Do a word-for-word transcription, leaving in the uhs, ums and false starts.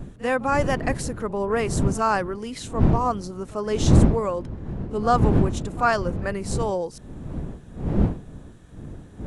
There by that execrable race was I, released from bonds of the fallacious world, the love of which defileth many souls.